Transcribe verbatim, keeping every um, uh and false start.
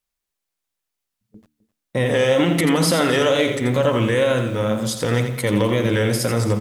آه، ممكن مثلا ايه رأيك نجرب اللي هي الفستانك الأبيض اللي لسه نازلة